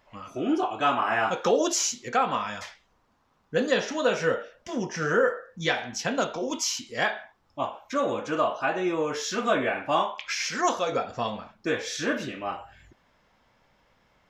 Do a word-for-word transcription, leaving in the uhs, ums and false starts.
红枣干嘛呀？枸杞干嘛呀？人家说的是不止眼前的苟且啊，这我知道，还得有诗和远方。诗和远方啊，对，食品嘛。